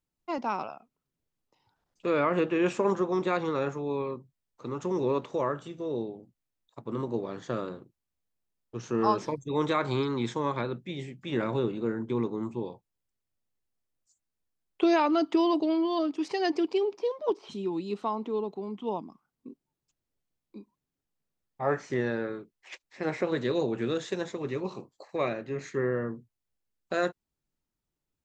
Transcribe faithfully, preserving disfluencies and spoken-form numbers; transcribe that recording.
太大了。对，而且对于双职工家庭来说，可能中国的托儿机构它不那么够完善，就是哦，双职工家庭，你生完孩子必须必然会有一个人丢了工作。对啊，那丢了工作，就现在就经经不起有一方丢了工作嘛。而且现在社会结构，我觉得现在社会结构很快，就是大家